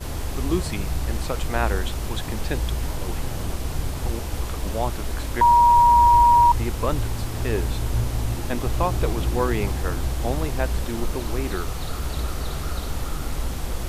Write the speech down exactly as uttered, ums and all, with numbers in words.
But Lucy, in such matters, was content to follow him, for want of experience, the abundance of his, and the thought that was worrying her only had to do with the waiter.